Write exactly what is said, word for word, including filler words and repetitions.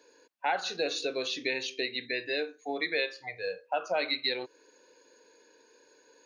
هر چی داشته باشی بهش بگی بده، فوری بهت میده، حتی اگه گرون